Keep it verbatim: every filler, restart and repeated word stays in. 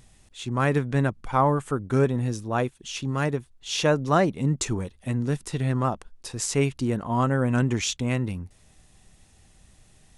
She might have been a power for good in his life. She might have shed light into it and lifted him up to safety and honor and understanding.